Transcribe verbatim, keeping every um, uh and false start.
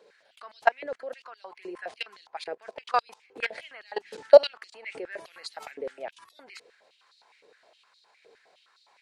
como también ocurre con la utilización del pasaporte COVID y en general todo lo que tiene que ver con esta pandemia. Un